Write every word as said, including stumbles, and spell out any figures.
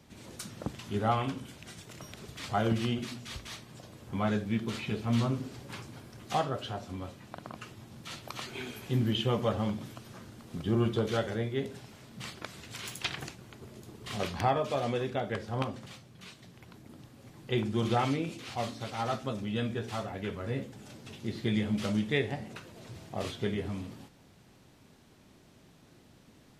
Iran, five G, हमारे द्विपक्षीय संबंध और रक्षा संबंध, इन विषयों पर हम जरूर चर्चा करेंगे और भारत और अमेरिका के संबंध एक दूरगामी और सकारात्मक विजन के साथ आगे बढ़े, इसके लिए हम कमिटेड हैं और उसके लिए हम